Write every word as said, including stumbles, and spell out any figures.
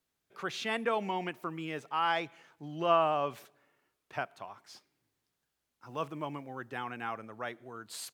crescendo moment for me is I love pep talks. I love the moment when we're down and out and the right words